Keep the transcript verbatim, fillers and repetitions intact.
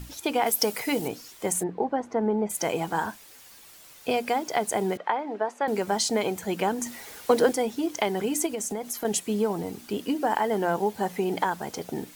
Wichtiger als der König, dessen oberster Minister er war. Er galt als ein mit allen Wassern gewaschener Intrigant und unterhielt ein riesiges Netz von Spionen, die überall in Europa für ihn arbeiteten.